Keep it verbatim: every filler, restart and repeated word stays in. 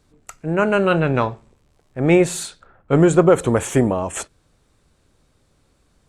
No, no, no, no, no. Εμείς, εμείς δεν πέφτουμε θύμα αυτού.